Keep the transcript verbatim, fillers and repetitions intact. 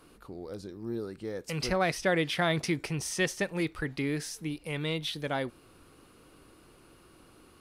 cool as it really gets. Until but... I started trying to consistently produce the image that I